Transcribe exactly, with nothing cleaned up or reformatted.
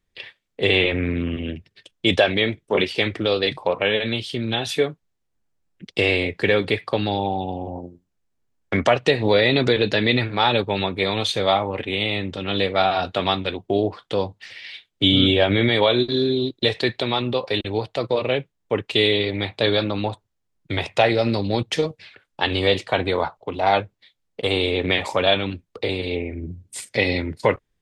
Em, y también, por ejemplo, de correr en el gimnasio, eh, creo que es como, en parte es bueno, pero también es malo, como que uno se va aburriendo, no le va tomando el gusto. Y Mm, a mí me igual le estoy tomando el gusto a correr porque me está ayudando, mu- me está ayudando mucho a nivel cardiovascular, eh, mejorar un, eh, eh,